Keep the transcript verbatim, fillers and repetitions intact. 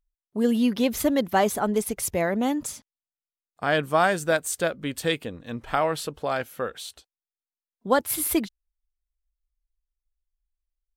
Will you give some advice on this experiment? I advise that step be taken in power supply first. What's the suggestion?